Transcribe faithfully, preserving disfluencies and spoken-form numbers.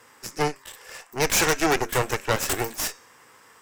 nie przechodziły do piątej klasy, więc